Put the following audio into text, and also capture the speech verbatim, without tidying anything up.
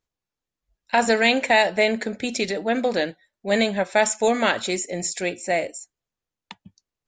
Azarenka then competed at Wimbledon, winning her first four matches in straight sets.